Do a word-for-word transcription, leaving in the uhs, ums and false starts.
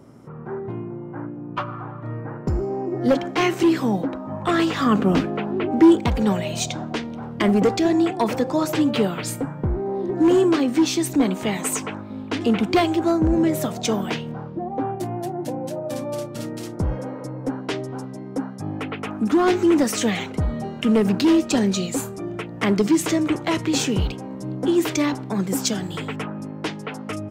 Let every hope I harbor be acknowledged, and with the turning of the cosmic gears, may my wishes manifest into tangible moments of joy. Grant me the strength to navigate challenges and the wisdom to appreciate each step on this journey.